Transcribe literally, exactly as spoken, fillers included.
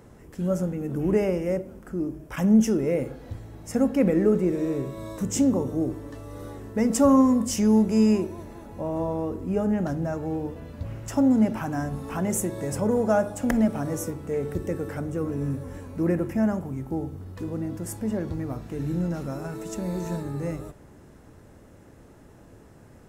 김광 선배님의 노래의 그 반주에 새롭게 멜로디를 붙인 거고, 맨 처음 지욱이 어, 이연을 만나고 첫눈에 반한, 반했을 때, 서로가 첫눈에 반했을 때 그때 그 감정을 노래로 표현한 곡이고, 이번엔 또 스페셜 앨범에 맞게 린 누나가 피처링 해주셨는데